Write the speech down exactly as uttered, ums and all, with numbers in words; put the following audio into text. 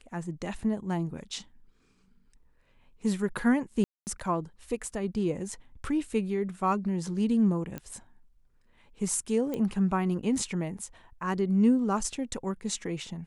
as a definite language. His recurrent themes, called fixed ideas, prefigured Wagner's leading motives. His skill in combining instruments added new luster to orchestration.